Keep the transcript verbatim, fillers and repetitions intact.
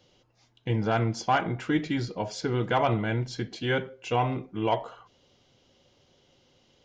In seinem zweiten Treatise of Civil Government zitiert John Locke